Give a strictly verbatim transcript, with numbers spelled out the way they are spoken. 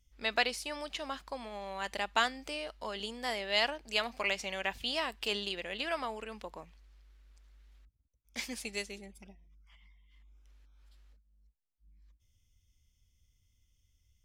Me pareció mucho más como atrapante o linda de ver, digamos, por la escenografía, que el libro. El libro me aburrió un poco, si te soy sincera.